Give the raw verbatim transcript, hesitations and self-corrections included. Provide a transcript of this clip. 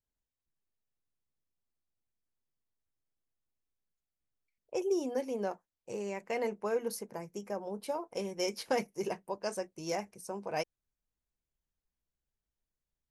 Es lindo, es lindo. Eh, acá en el pueblo se practica mucho, eh, de hecho es de las pocas actividades que son por ahí.